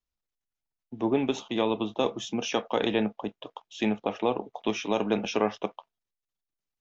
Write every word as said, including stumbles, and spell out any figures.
Бүген без хыялыбызда үсмер чакка әйләнеп кайттык, сыйныфташлар, укытучылар белән очраштык.